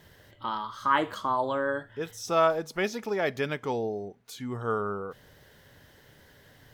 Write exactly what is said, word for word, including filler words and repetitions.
uh, high collar. It's uh, it's basically identical to her